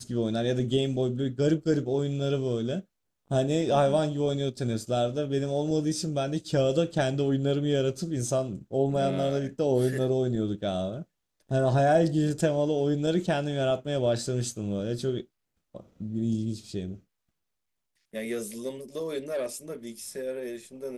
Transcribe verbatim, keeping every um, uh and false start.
gibi oynar ya da Game Boy, böyle garip garip oyunları böyle. Hani Hı hı. hayvan gibi oynuyor tenislarda. Benim olmadığı için ben de kağıda kendi oyunlarımı yaratıp insan olmayanlarla birlikte o oyunları oynuyorduk abi. Hani hayal gücü temalı oyunları kendim yaratmaya başlamıştım böyle. Çok ilginç bir şeydi. Yani yazılımlı oyunlar aslında bilgisayara erişimden